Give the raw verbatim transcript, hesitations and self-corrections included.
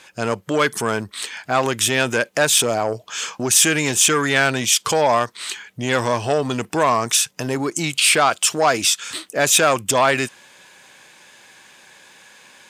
and her boyfriend, Alexander Esau, were sitting in Sirianni's car near her home in the Bronx, and they were each shot twice. Esau died at